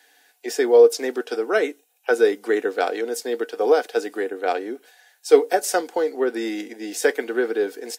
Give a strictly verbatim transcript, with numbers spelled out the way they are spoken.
You say, well, its neighbor to the right has a greater value, and its neighbor to the left has a greater value. So at some point where the, the second derivative, instead